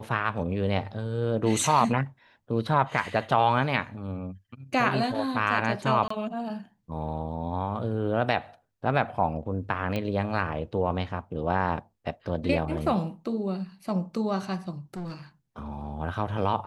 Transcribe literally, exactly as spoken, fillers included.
ฟาผมอยู่เนี่ยเออดูชอบนะดูชอบกะจะจองแล้วเนี่ยอืมกะเก้าอี้โซแล้วค่ะฟากะจะจอนะชอบงแล้วค่ะอ๋อเออแล้วแบบแล้วแบบของคุณตางนี่เลี้ยงหลายตัวไหมครับหรือว่าแบบตัวเดีเลี้ยวอะไรเงี้ยยงสองตัวสองตัวค่ะสองตัวอ๋อแล้วเขาทะเลาะ